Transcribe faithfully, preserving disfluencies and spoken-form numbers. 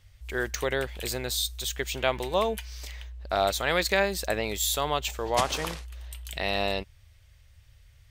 Their Twitter is in this description down below. Uh, so anyways, guys, I thank you so much for watching, and